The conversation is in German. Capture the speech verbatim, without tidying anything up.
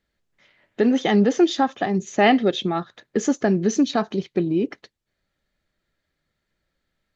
Wenn sich ein Wissenschaftler ein Sandwich macht, ist es dann wissenschaftlich belegt?